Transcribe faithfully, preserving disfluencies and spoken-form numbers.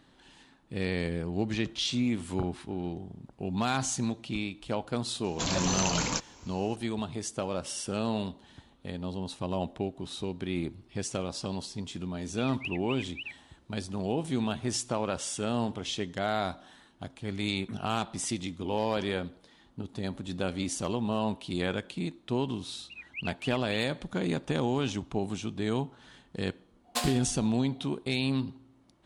é, o objetivo, o, o máximo que, que alcançou, né? Não, não houve uma restauração. É, nós vamos falar um pouco sobre restauração no sentido mais amplo hoje, mas não houve uma restauração para chegar àquele ápice de glória no tempo de Davi e Salomão, que era que todos, naquela época e até hoje, o povo judeu é, pensa muito em